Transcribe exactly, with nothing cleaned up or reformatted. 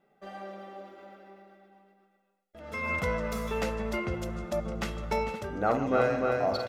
நம்ம